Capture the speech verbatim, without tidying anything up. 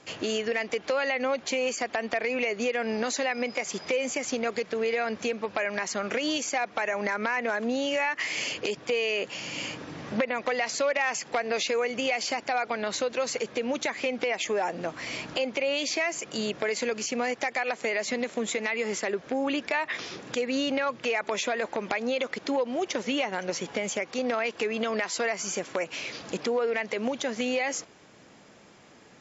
Y durante toda la noche esa tan terrible dieron no solamente asistencia, sino que tuvieron tiempo para una sonrisa, para una mano amiga. Este, bueno, con las horas, cuando llegó el día, ya estaba con nosotros este, mucha gente ayudando. Entre ellas, y por eso lo quisimos destacar, la Federación de Funcionarios de Salud Pública, que vino, que apoyó a los compañeros, que estuvo muchos días dando asistencia aquí, no es que vino unas horas y se fue, estuvo durante muchos días.